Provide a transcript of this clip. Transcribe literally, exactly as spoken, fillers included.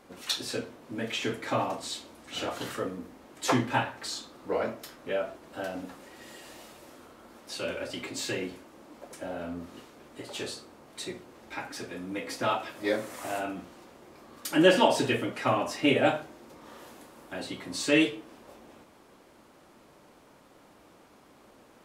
It's a mixture of cards shuffled from two packs. Right. Yeah. Um, so as you can see, um, it's just two packs have been mixed up. Yeah. Um, and there's lots of different cards here, as you can see.